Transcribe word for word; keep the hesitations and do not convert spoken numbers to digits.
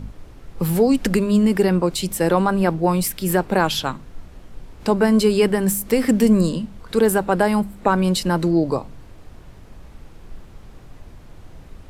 Wójt gminy Grębocice Roman Jabłoński zaprasza. To będzie jeden z tych dni, które zapadają w pamięć na długo.